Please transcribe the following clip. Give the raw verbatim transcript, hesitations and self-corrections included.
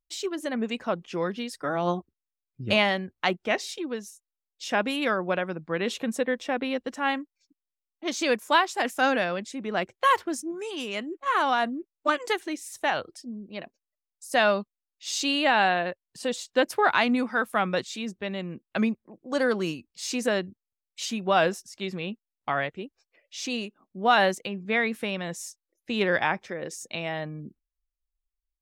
she was in a movie called Georgie's Girl. Yeah. And I guess she was chubby or whatever the British considered chubby at the time. And she would flash that photo and she'd be like, that was me. And now I'm wonderfully svelte, you know. So she, uh, so she, that's where I knew her from. But she's been in, I mean, literally, she's a, she was, excuse me, R I P. She was a very famous theater actress and